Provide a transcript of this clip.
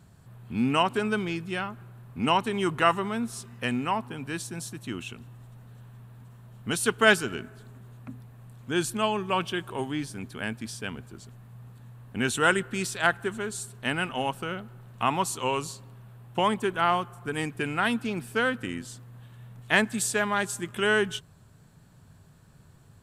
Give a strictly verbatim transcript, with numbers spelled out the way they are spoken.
Not in the media, not in your governments, and not in this institution. Mister President, there's no logic or reason to anti-Semitism. An Israeli peace activist and an author, Amos Oz, pointed out that in the nineteen thirties, anti-Semites declared